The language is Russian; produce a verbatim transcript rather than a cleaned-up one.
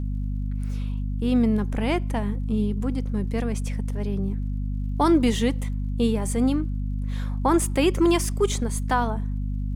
И именно про это и будет мое первое стихотворение. Он бежит, и я за ним. Он стоит, мне скучно стало.